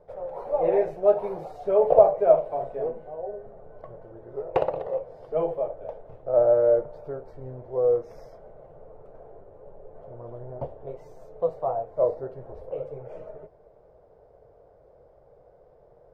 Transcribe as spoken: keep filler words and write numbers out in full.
It is looking so fucked up, Pumpkin. So fucked up. Uh, thirteen plus. What am I looking at? Ace plus five. Oh, thirteen plus five. eighteen.